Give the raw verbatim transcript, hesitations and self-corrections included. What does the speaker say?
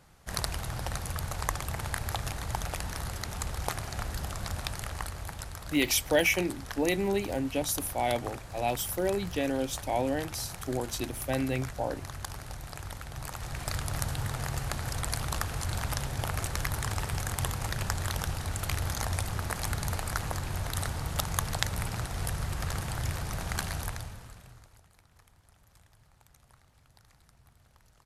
The expression "blatantly unjustifiable" allows fairly generous tolerance towards the defending party.